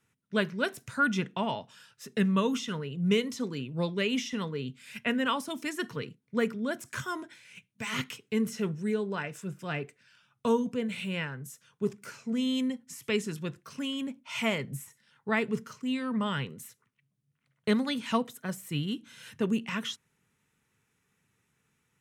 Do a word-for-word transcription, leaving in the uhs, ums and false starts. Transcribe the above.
Like, let's purge it all emotionally, mentally, relationally, and then also physically. Like, let's come back into real life with like open hands, with clean spaces, with clean heads, right? With clear minds. Emily helps us see that we actually